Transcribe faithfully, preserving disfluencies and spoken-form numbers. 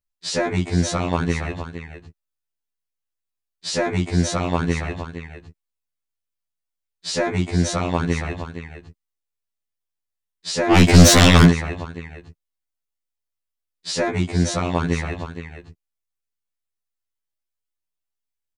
Semi-consolidated. Semi-consolidated. Semi-consolidated. Semi-consolidated. Semi-consolidated.